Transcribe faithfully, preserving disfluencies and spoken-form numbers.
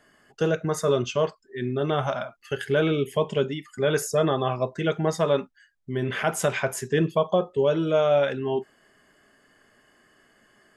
قلت لك مثلا شرط ان انا ه- في خلال الفترة دي، في خلال السنة، انا هغطي لك مثلا من حادثة لحادثتين فقط، ولا الموضوع؟